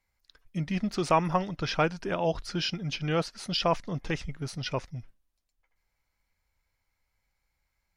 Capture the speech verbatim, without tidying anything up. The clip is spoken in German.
In diesem Zusammenhang unterscheidet er auch zwischen Ingenieurswissenschaften und Technikwissenschaften.